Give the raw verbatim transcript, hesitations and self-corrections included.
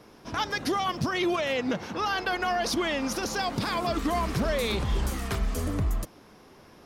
And the Grand Prix win! Lando Norris wins the Sao Paulo Grand Prix!